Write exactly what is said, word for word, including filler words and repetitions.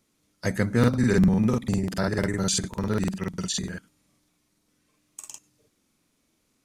Ai Campionati del Mondo in Italia arriva seconda dietro al Brasile.